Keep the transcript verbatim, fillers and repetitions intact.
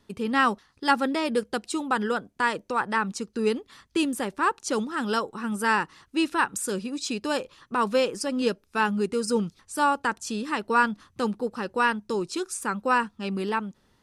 thế nào là vấn đề được tập trung bàn luận tại tọa đàm trực tuyến, tìm giải pháp chống hàng lậu, hàng giả, vi phạm sở hữu trí tuệ, bảo vệ doanh nghiệp và người tiêu dùng do Tạp chí Hải quan, Tổng cục Hải quan tổ chức sáng qua ngày mười lăm